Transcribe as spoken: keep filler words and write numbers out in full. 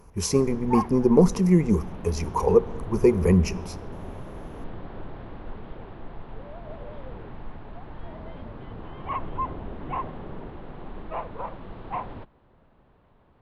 You seem to be making the most of your youth, as you call it, with a vengeance.